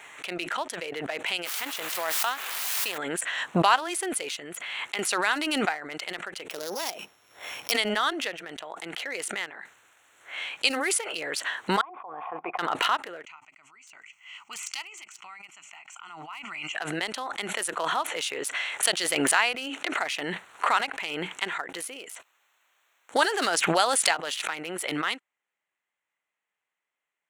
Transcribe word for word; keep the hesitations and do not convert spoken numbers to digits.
can be cultivated by paying attention to our thoughts, feelings, bodily sensations, and surrounding environment in a particular way, in a non-judgmental and curious manner. In recent years, mindfulness has become a popular topic of research, with studies exploring its effects on a wide range of mental and physical health issues such as anxiety, depression, chronic pain, and heart disease. One of the most well-established findings in mindfulness